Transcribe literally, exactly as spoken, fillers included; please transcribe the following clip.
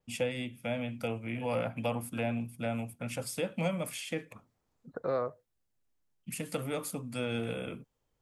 يشيك، فاهم، انترفيو، يحضروا فلان وفلان وفلان، شخصيات مهمة في الشركة. اه. مش انترفيو، أقصد